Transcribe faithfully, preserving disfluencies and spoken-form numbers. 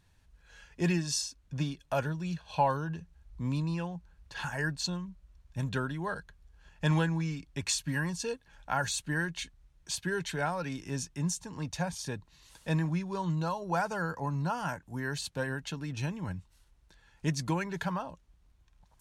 It is the utterly hard, menial, tiresome, and dirty work. And when we experience it, our spirit, spirituality is instantly tested, and we will know whether or not we are spiritually genuine. It's going to come out.